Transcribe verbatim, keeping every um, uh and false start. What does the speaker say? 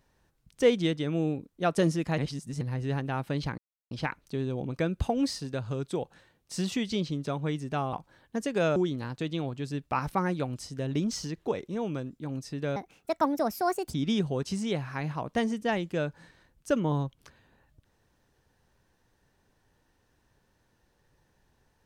这一集的节目要正式开始之前，还是和大家分享一下，就是我们跟烹食的合作持续进行中，会一直到那这个录影啊。最近我就是把它放在泳池的零食柜，因为我们泳池的、呃、这工作说是体力活，其实也还好，但是在一个这么